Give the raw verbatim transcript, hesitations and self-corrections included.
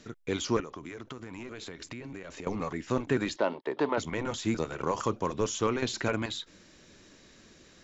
El suelo cubierto de nieve se extiende hacia un horizonte distante, más menos ido de rojo por dos soles carmes.